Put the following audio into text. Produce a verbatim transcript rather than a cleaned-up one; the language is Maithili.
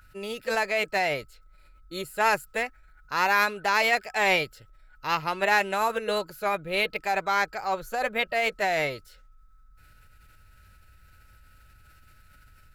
नीक लगैत अछि। ई सस्त, आरामदायक अछि आ हमरा नव लोकसँ भेंट करबाक अवसर भेटैत अछि।